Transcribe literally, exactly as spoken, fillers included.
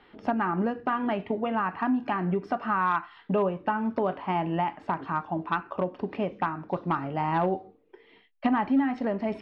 สนามเลือกตั้งในทุกเวลาถ้ามีการยุบสภาโดยตั้งตัวแทนและสาขาของพรรคครบทุกเขตตามกฎหมายแล้วขณะที่นายเฉลิมชัย